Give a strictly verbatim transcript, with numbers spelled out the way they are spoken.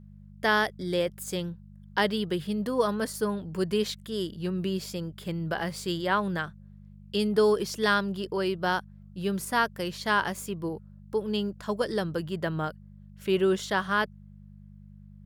ꯇ ꯂꯦꯠꯁꯤꯡ, ꯑꯔꯤꯕ ꯍꯤꯟꯗꯨ ꯑꯃꯁꯨꯡ ꯕꯨꯙꯤꯁꯠꯀꯤ ꯌꯨꯝꯕꯤꯁꯤꯡ ꯈꯤꯟꯕ ꯑꯁꯤ ꯌꯥꯎꯅ ꯏꯟꯗꯣ ꯏꯁꯂꯥꯝꯒꯤ ꯑꯣꯏꯕ ꯌꯨꯝꯁꯥ ꯀꯩꯁꯥ ꯑꯁꯤꯕꯨ ꯄꯨꯛꯅꯤꯡ ꯊꯧꯒꯠꯂꯝꯕꯒꯤꯗꯃꯛ ꯐꯤꯔꯨꯖ ꯁꯥꯍ